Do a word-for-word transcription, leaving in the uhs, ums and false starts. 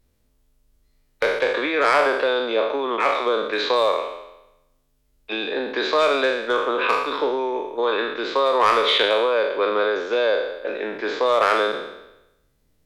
التكبير عادة يكون عقب انتصار. الانتصار الذي نحققه هو الانتصار على الشهوات والملذات، الانتصار على